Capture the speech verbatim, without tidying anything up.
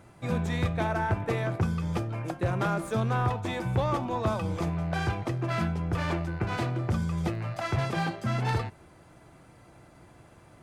De caráter internacional de Fórmula um.